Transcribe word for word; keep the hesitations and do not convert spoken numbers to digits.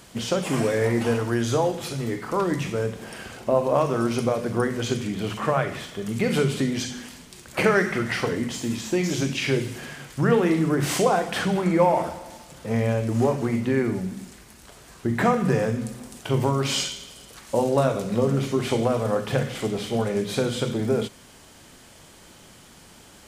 in such a way that it results in the encouragement of others about the greatness of Jesus Christ. And he gives us these character traits, these things that should really reflect who we are and what we do. We come then to verse eleven. Notice verse eleven, our text for this morning. It says simply this: